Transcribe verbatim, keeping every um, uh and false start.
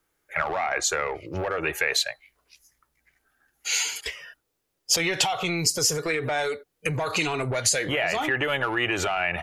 can arise. So what are they facing? So you're talking specifically about embarking on a website redesign? Yeah, if you're doing a redesign,